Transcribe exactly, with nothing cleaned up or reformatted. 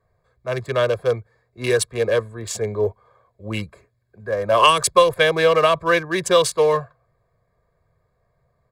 ninety-two point nine F M, E S P N every single weekday. Now, Oxbow, family-owned and operated retail store.